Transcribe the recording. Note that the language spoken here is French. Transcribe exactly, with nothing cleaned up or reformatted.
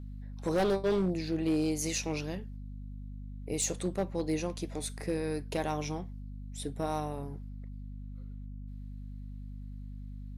Pour rien au monde, je les échangerai. Et surtout pas pour des gens qui pensent que qu'à l'argent. C'est pas...